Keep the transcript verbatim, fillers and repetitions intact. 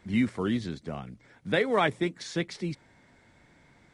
Hugh Freeze has done. They were, I think, sixty.